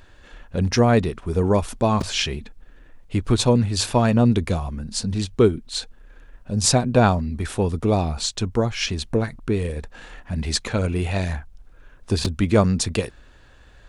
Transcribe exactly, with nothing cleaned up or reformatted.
and dried it with a rough bath sheet. He put on his fine undergarments and his boots, and sat down before the glass to brush his black beard and his curly hair, that had begun to get